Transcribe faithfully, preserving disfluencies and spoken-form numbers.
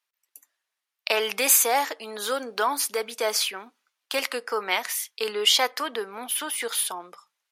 Elle dessert une zone dense d'habitations, quelques commerces et le château de Monceau-sur-Sambre.